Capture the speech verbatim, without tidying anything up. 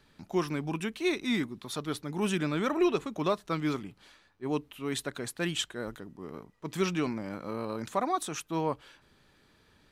кожаные бурдюки и, соответственно, грузили на верблюдов и куда-то там везли. И вот есть такая историческая, как бы, подтвержденная э, информация, что